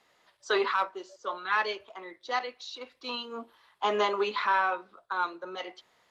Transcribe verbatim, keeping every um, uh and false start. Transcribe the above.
So you have this somatic, energetic shifting, and then we have um, the meditation